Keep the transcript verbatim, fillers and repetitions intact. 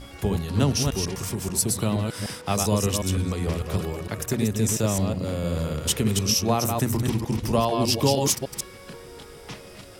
Ponha, não expor, por favor, o seu cão às horas de maior calor. Há que terem atenção uh, as camisas musculares, a temperatura corporal, os golos.